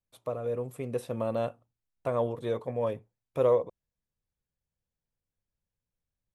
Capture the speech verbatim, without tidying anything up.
para ver un fin de semana tan aburrido como hoy. Pero